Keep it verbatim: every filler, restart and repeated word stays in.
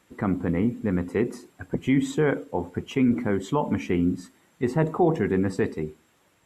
Company Limited, a producer of pachinko slot machines, is headquartered in the city.